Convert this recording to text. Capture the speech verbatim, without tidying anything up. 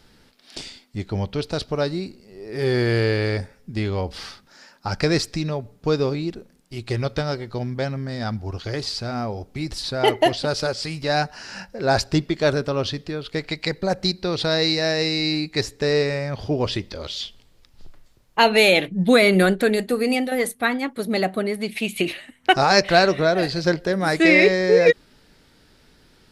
Y como tú estás por allí, eh, digo, pff, ¿a qué destino puedo ir y que no tenga que comerme hamburguesa o pizza o cosas así ya, las típicas de todos los sitios? ¿Qué, qué, qué platitos hay, hay que estén jugositos? A ver, bueno, Antonio, tú viniendo de España, pues me la pones difícil. Ah, claro, claro, ese es el tema. Hay Sí. que,